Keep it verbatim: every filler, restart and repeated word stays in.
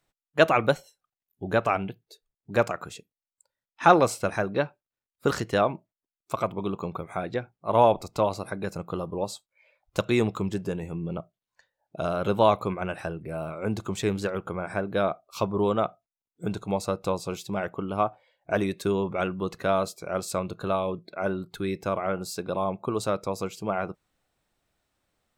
قطع البث وقطع النت وقطع كل شيء. حلصت الحلقة. في الختام فقط بقول لكم كم حاجة. روابط التواصل حقتنا كلها بالوصف. تقييمكم جدا يهمنا. آه رضاكم عن الحلقة. عندكم شيء مزعلكم عن الحلقة خبرونا. عندكم وسائل التواصل الاجتماعي كلها على اليوتيوب، على البودكاست، على الساوند كلاود، على التويتر، على الانستغرام، كل وسائل التواصل الاجتماعي